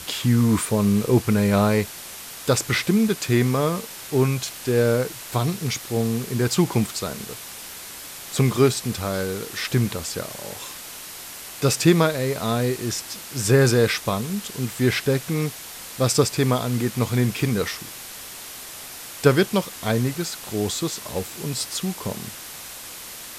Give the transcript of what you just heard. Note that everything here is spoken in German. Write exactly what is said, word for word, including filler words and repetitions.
Q von OpenAI das bestimmende Thema und der Quantensprung in der Zukunft sein wird. Zum größten Teil stimmt das ja auch. Das Thema A I ist sehr, sehr spannend und wir stecken, was das Thema angeht, noch in den Kinderschuhen. Da wird noch einiges Großes auf uns zukommen.